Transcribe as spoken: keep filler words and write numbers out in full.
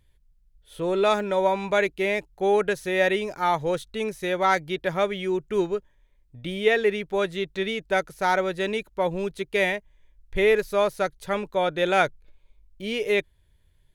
सोलह नवम्बरकेँ code sharing आ hosting सेवा गिटहब यूट्यूब डीएल रिपॉजिटरी तक सार्वजनिक पहुँचकेँ फेरसँ सक्षम कऽ देलक, ई एक